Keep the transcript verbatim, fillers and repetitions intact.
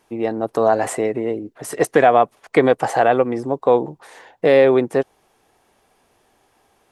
viviendo toda la serie y pues esperaba que me pasara lo mismo con eh, Winter